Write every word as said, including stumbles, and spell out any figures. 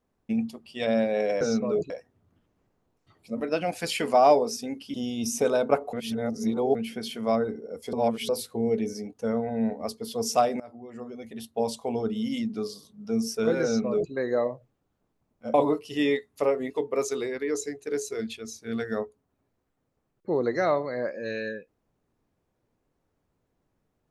que é... que na verdade é um festival assim que celebra cores, né? Zero de festival, festival das cores, então as pessoas saem na rua jogando aqueles pós coloridos, dançando. Olha só, que legal. É algo que para mim como brasileiro ia ser interessante, ia ser legal. Pô, legal. É, é...